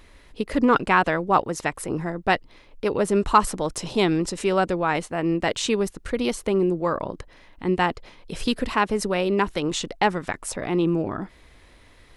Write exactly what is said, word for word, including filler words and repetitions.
He could not gather what was vexing her, but it was impossible to him to feel otherwise than that she was the prettiest thing in the world, and that, if he could have his way, nothing should ever vex her any more.